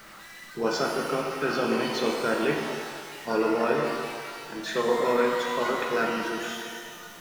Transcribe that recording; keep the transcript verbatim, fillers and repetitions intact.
Wasatakot is a mix of garlic, olive oil, and sour orange or lemon juice.